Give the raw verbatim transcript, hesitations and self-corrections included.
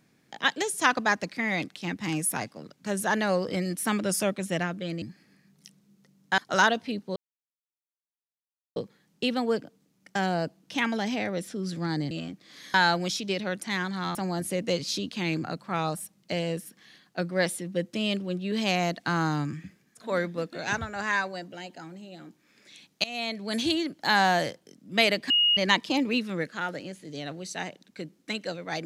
I, let's talk about the current campaign cycle, because I know in some of the circles that I've been in, a lot of people, even with uh, Kamala Harris, who's running in, uh, when she did her town hall, someone said that she came across as aggressive. But then when you had um, Cory Booker, I don't know how I went blank on him. And when he uh, made a comment, and I can't even recall the incident, I wish I could think of it right now.